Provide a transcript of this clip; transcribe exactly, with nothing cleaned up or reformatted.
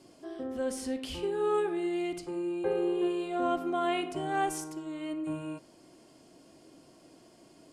The security of my destiny.